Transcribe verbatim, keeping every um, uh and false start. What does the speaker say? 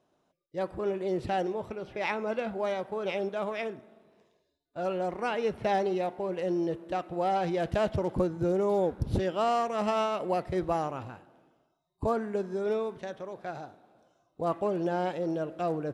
يكون الإنسان مخلص في عمله ويكون عنده علم. الرأي الثاني يقول إن التقوى هي تترك الذنوب صغارها وكبارها، كل الذنوب تتركها. وقلنا إن القول